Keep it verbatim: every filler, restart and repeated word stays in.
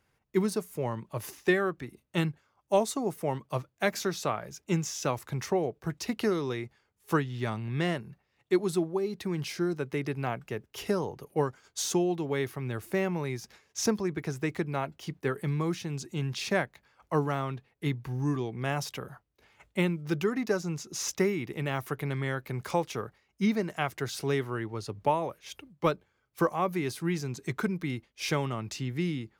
It was a form of therapy and also a form of exercise in self-control, particularly for young men. It was a way to ensure that they did not get killed or sold away from their families simply because they could not keep their emotions in check around a brutal master. And the Dirty Dozens stayed in African American culture even after slavery was abolished. But for obvious reasons, it couldn't be shown on T V